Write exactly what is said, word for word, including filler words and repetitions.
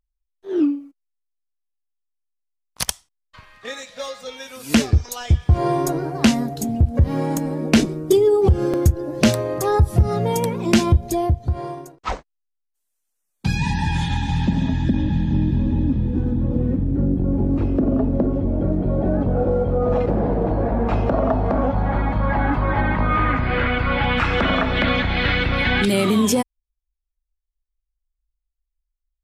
And it goes a little yeah. something like you all summer and after. 내린 자